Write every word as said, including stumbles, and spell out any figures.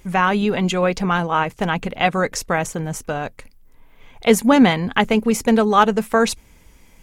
value and joy to my life than I could ever express in this book. As women, I think we spend a lot of the first